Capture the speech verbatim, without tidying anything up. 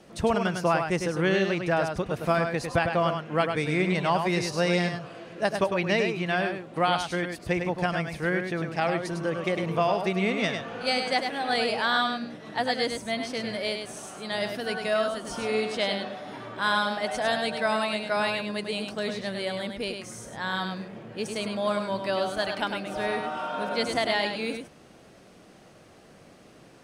tournaments like this, it really does put the focus back on rugby union, obviously, and that's what we need, you know, grassroots people coming through to encourage them to get involved in union. Yeah, definitely. Um, as I just mentioned, it's, you know, for the girls it's huge, and um, it's only growing and growing, and with the inclusion of the Olympics, um, you see more and more girls that are coming through. We've just had our youth